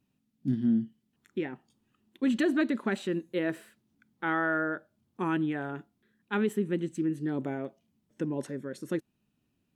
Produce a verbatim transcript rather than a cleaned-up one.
Mm-hmm. Yeah. Which does beg the question if our Anya... Obviously, vengeance demons know about the multiverse. It's like